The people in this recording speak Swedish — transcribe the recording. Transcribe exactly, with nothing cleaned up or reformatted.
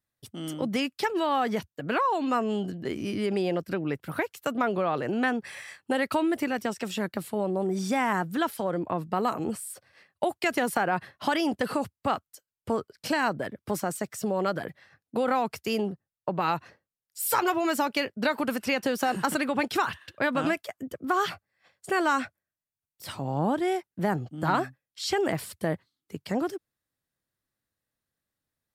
Mm. Och det kan vara jättebra om man är med i något roligt projekt att man går all in. Men när det kommer till att jag ska försöka få någon jävla form av balans och att jag så här, har inte shoppat på kläder på så här sex månader. Går rakt in och bara samla på mig saker, dra kortet för tre tusen. Alltså det går på en kvart. Och jag bara, ja. men va? Snälla, ta det, vänta, mm. känn efter. Det kan gå till.